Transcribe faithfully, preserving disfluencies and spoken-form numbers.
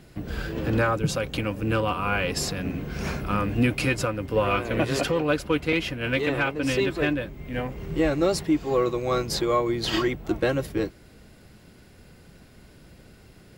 And now there's like, you know, Vanilla Ice and um, New Kids on the Block. I mean, just total exploitation, and it yeah, can happen it independent, like, you know? Yeah, and those people are the ones who always reap the benefit.